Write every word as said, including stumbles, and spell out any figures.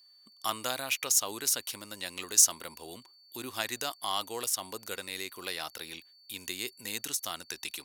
അന്താരാഷ്ട്ര സൗരസഖ്യമെന്ന ഞങ്ങളുടെ സംരംഭവും ഒരു ഹരിത ആഗോള സമ്പദ്ഘടനയിലേക്കുള്ള യാത്രയിൽ ഇന്ത്യയെ നേതൃസ്ഥാനത്തെത്തിക്കും.